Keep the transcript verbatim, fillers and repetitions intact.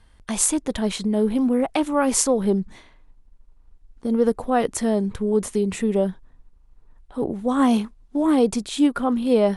I said that I should know him wherever I saw him. Then with a quiet turn towards the intruder, "Oh, why, why did you come here?"